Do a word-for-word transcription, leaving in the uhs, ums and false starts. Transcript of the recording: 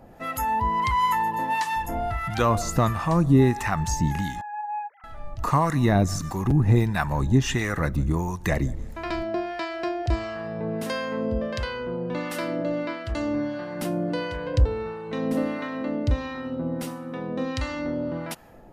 داستان‌های تمثیلی، کاری از گروه نمایش رادیو دری.